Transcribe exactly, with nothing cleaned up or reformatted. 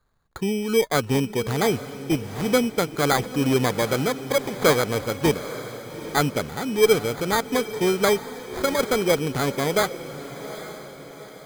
ठूलो अध्ययन कोठालाई एक जीवन्त कला स्टुडियोमा बदल्न प्रतीक्षा गर्न सक्दिन। अन्तमा मेरो रचनात्मक खोजलाई समर्थन गर्न ठाउँ पाउँदा